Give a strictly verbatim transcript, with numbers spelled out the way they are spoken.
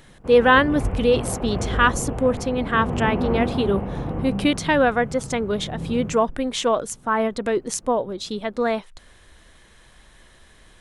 They ran with great speed, half supporting and half dragging our hero, who could however distinguish a few dropping shots fired about the spot which he had left.